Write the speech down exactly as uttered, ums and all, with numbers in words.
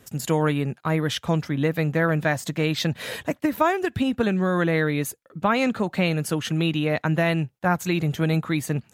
story in Irish Country Living, their investigation. Like, they found that people in rural areas buying cocaine on social media, and then that's leading to an increase in